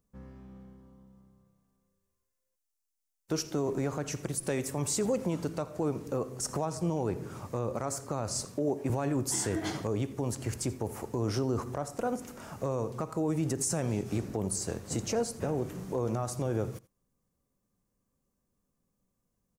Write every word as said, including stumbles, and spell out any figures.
То, что я хочу представить вам сегодня, это такой э, сквозной э, рассказ о эволюции э, японских типов э, жилых пространств, э, как его видят сами японцы сейчас, да, вот, э, на основе